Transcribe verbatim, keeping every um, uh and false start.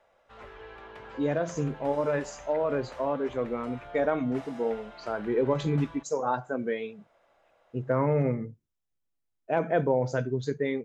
E era assim, horas, horas, horas jogando, porque era muito bom, sabe? Eu gosto muito de pixel art também. Então, é, é bom, sabe? Que você tem